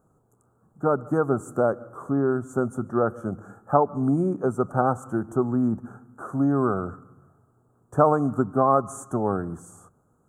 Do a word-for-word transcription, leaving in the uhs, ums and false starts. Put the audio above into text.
God, give us that clear sense of direction. Help me as a pastor to lead clearer, telling the God stories